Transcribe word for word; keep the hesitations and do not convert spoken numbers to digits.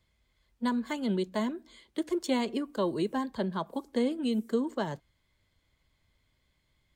Năm hai nghìn không trăm mười tám, Đức Thánh Cha yêu cầu Ủy ban Thần học Quốc tế nghiên cứu và